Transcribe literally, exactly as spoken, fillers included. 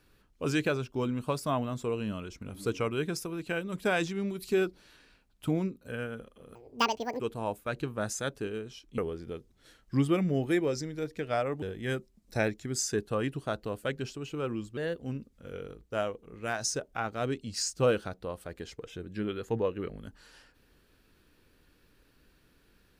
بازی که ازش گل می‌خواست معمولا سراغ این آرش میرفت. سه چهار دو یک استفاده کرد. نکته عجیب این بود که تو اون دو تا هافبک وسطش این بازی داد. روزبه موقعی بازی میداد که قرار بود یه ترکیب ستایی تو خط هافک داشته باشه و روزبه اون در رأس عقب ایستای خط هافکش باشه، جلو دفاع باقی بمونه.